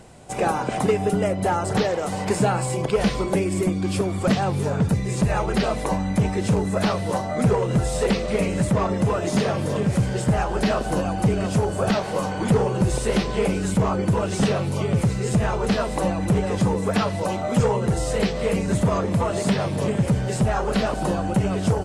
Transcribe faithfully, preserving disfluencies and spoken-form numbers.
Sky, live and let die's better, cause I see Geth remains in control forever. It's now or never, in control forever. We all in the same game, that's why we run together. It's now or never, in control forever. We all in the same game, that's why we run together. It's now or never, in control forever. We all in the same game, that's why we run together. It's now or never, in control.